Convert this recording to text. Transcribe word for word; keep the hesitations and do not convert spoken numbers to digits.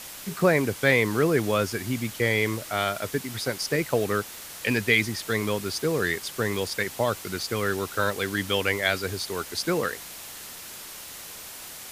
His claim to fame really was that he became uh, a fifty percent stakeholder in the Daisy Spring Mill Distillery at Spring Mill State Park, the distillery we're currently rebuilding as a historic distillery.